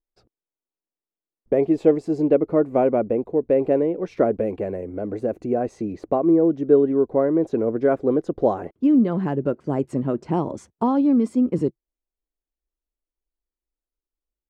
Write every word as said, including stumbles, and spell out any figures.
Banking services and debit card provided by Bancorp Bank N A or Stride Bank N A. Members F D I C. Spot me eligibility requirements and overdraft limits apply. You know how to book flights and hotels. All you're missing is a